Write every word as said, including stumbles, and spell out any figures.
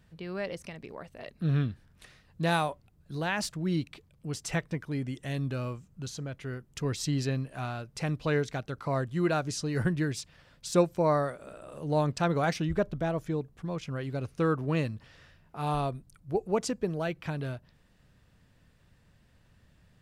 do it, it's going to be worth it. Mm-hmm. Now, last week was technically the end of the Symetra Tour season. Uh, ten players got their card. You had obviously earned yours so far uh, a long time ago. Actually, you got the Battlefield promotion, right? You got a third win. Um, wh- what's it been like kind of